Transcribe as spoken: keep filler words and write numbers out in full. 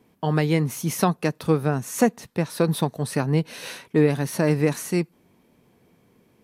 En Mayenne, six cent quatre-vingt-sept personnes sont concernées. Le R S A est versé